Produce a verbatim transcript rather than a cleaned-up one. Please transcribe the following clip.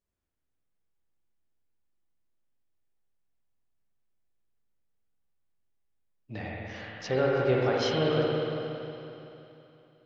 네. 제가 그게 관심을 가,